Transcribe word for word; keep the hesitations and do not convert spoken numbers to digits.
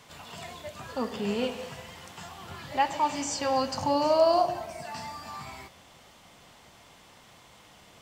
Ok. La transition au trot.